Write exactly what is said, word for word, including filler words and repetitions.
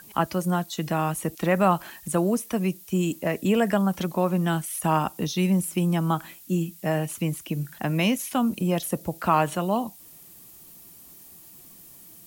a to znači da se treba zaustaviti ilegalna trgovina sa živim svinjama i svinjskim mesom, jer se pokazalo